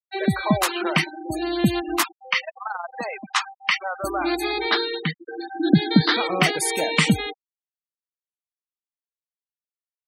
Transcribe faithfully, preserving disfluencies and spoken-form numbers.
that culture. Ah, Dave, something like a sketch.